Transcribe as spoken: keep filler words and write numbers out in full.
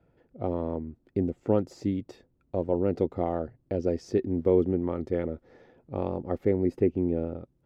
um, in the front seat of a rental car as I sit in Bozeman, Montana. Um, our family's taking a,